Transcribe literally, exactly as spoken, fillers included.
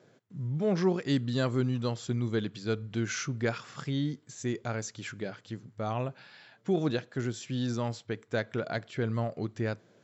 Bonjour et bienvenue dans ce nouvel épisode de Sugar Free, c'est Areski Sugar qui vous parle. Pour vous dire que je suis en spectacle actuellement au théâtre